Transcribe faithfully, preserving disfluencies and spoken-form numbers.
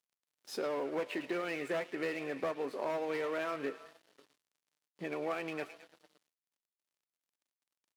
So what you're doing is activating the bubbles all the way around it, you know, winding up.